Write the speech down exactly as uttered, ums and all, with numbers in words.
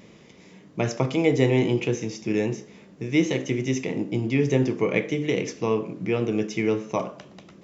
By sparking a genuine interest in students these activities can induce them to proactively explore beyond the material taught